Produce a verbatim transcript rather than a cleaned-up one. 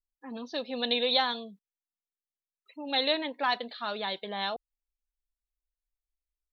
อ่านหนังสือพิมพ์วันนี้หรือยังทำไมเรื่องนั้นกลายเป็นข่าวใหญ่ไปแล้ว